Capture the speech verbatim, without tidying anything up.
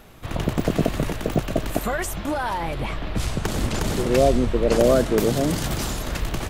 First blood. Ладно, подорвать его, ага.